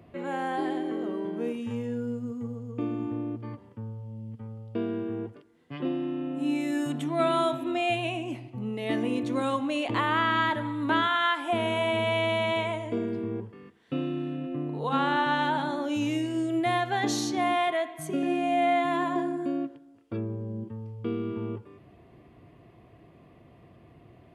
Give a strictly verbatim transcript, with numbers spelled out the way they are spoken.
over you. You drove me, nearly drove me out of my head, while you never shed a tear.